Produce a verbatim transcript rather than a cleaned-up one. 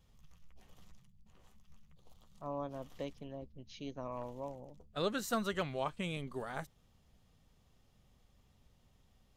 I want a bacon, egg, and cheese on a roll. I love it. Sounds like I'm walking in grass.